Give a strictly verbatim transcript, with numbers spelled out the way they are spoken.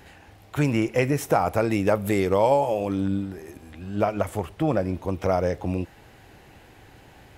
Quindi ed è stata lì davvero la, la fortuna di incontrare comunque